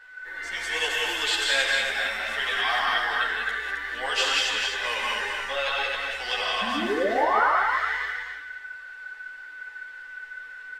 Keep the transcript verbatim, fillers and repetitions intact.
Seems a little foolish attacking that freaking armor with a warship code, but pull it off.